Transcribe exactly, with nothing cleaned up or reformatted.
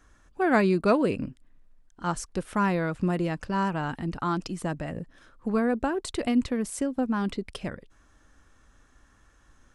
"Where are you going?" asked the friar of Maria Clara and Aunt Isabel, who were about to enter a silver-mounted carriage.